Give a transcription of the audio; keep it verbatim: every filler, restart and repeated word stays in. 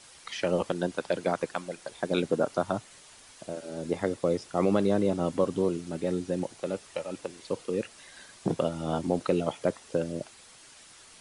الشغف ان انت ترجع تكمل في الحاجة اللي بدأتها. آه، دي حاجة كويسة عموما. يعني انا برضو المجال زي ما قلت لك شغال في السوفت وير، فممكن لو احتجت